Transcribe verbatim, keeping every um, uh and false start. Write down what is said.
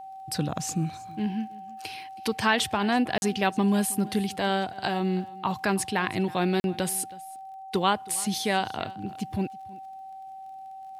zu lassen. Mhm. Total spannend. Also ich glaube, man muss natürlich da ähm, auch ganz klar einräumen, dass dort sicher äh, die